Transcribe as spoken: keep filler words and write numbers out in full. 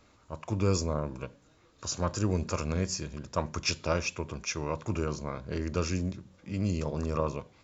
Откуда я знаю, бля? Посмотри в интернете или там почитай, что там, чего. Откуда я знаю? Я их даже и и не ел ни разу.